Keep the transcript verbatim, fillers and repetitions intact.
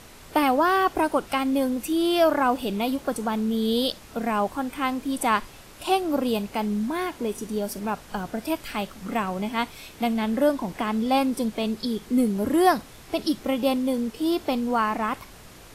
แต่ว่าปรากฏการณ์หนึ่งที่เราเห็นในยุคปัจจุบันนี้เราค่อนข้างที่จะเข่งเรียนกันมากเลยทีเดียวสำหรับประเทศไทยของเรานะคะดังนั้นเรื่องของการเล่นจึงเป็นอีกหนึ่งเรื่องเป็นอีกประเด็นหนึ่งที่เป็นวาระ